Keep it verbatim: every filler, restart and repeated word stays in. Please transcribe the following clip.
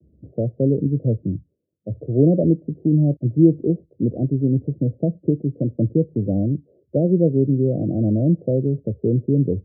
Vorfälle in Südhessen. Was Corona damit zu tun hat und wie es ist, mit Antisemitismus fast täglich konfrontiert zu sein, darüber reden wir in einer neuen Folge Station vierundsechzig.